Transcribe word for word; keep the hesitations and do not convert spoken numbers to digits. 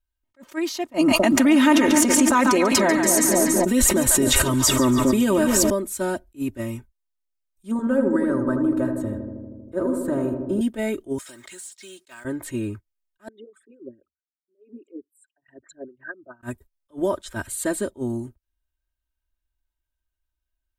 For free shipping and three hundred sixty-five day returns. This message comes from B O F sponsor eBay. You'll know real when you get it. It'll say eBay Authenticity Guarantee. And you'll feel it. Maybe it's a head-turning handbag, a watch that says it all.